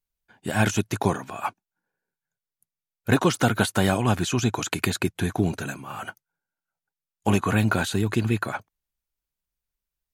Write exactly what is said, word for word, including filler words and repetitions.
ja ärsytti korvaa. Rikostarkastaja Olavi Susikoski keskittyi kuuntelemaan. Oliko renkaissa jokin vika?